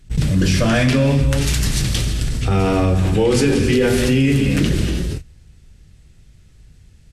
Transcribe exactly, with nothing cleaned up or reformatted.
The triangle, uh, what was it, B F D?